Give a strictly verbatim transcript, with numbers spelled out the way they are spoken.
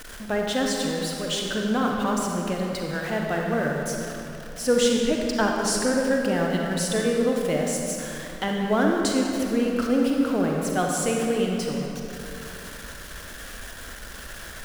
by gestures what she could not possibly get into her head by words. So she picked up the skirt of her gown in her sturdy little fists, and one, two, three clinking coins fell safely into it.